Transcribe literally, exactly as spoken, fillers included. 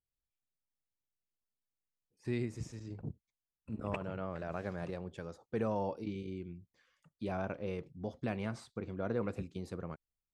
Sí, sí, sí, sí. No, no, no, la verdad que me daría mucha cosa. Pero, y, y a ver, eh, vos planeás, por ejemplo, ahora te compraste el quince Pro Max.